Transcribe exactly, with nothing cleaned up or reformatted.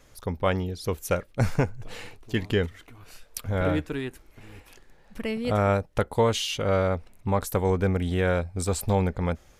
з компанії SoftServe. Тільки... Привіт-привіт. Привіт. Також Макс та Володимир є засновниками